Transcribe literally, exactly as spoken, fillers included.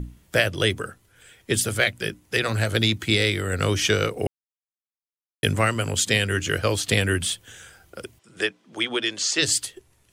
bad labor. It's the fact that they don't have an E P A or an OSHA or environmental standards or health standards uh, that we would insist